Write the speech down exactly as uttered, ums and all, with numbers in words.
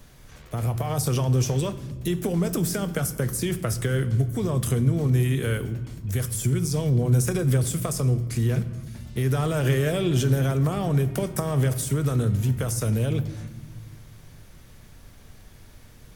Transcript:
par rapport à ce genre de choses-là. Et pour mettre aussi en perspective, parce que beaucoup d'entre nous, on est euh, vertueux, disons, ou on essaie d'être vertueux face à nos clients. Et dans le réel, généralement, on n'est pas tant vertueux dans notre vie personnelle.